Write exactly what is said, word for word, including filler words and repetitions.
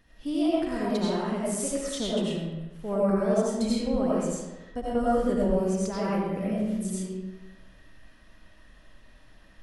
He and Khadija had six children, four girls and two boys, but both of the boys died in their infancy.